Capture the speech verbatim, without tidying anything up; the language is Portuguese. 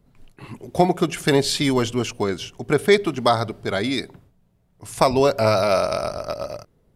como que eu diferencio as duas coisas? O prefeito de Barra do Piraí falou... Uh,